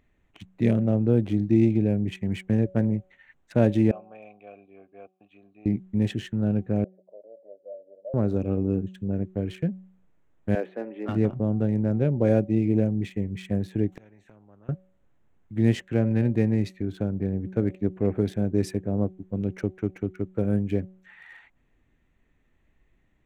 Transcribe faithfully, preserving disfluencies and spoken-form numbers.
Ciddi anlamda cilde iyi gelen bir şeymiş. Ben hep, hani, sadece yanmayı engelliyor veyahut da cildi güneş ışınlarına karşı koruyor diye zannediyorum ama zararlı ışınlara karşı. Meğersem Hı cildi hı. yapılandan yeniden bayağı da iyi gelen bir şeymiş. Yani sürekli her insan bana güneş kremlerini dene istiyorsan dene. Bir tabii ki de profesyonel destek almak bu konuda çok çok çok çok daha önce.